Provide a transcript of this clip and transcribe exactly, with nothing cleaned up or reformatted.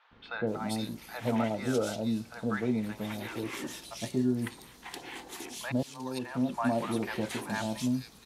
So I didn't, I had no idea. I didn't, I didn't bring anything like this. I figured maybe lower temps might would have kept it from happening.